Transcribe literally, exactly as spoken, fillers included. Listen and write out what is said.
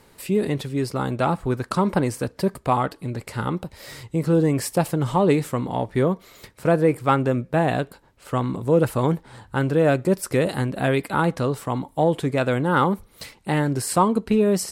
Few interviews lined up with the companies that took part in the camp, including Stefan Holly from Opio, Fredrik van den Berg from Vodafone, Andrea Gutzke and Eric Eitel from All Together Now, and the song appears